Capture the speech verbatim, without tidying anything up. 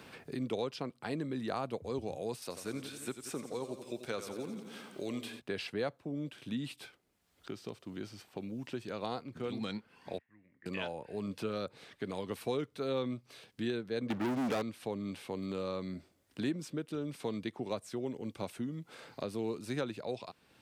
in Deutschland eine Milliarde Euro aus. Das sind siebzehn Euro pro Person. Und der Schwerpunkt liegt, Christoph, du wirst es vermutlich erraten können, Blumen. Auf Blumen. Genau, ja. Und äh, genau gefolgt, ähm, wir werden die Blumen dann von, von ähm, Lebensmitteln, von Dekoration und Parfüm, also sicherlich auch